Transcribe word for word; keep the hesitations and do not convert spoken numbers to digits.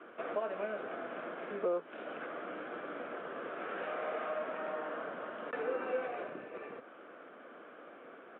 八点半了。嗯。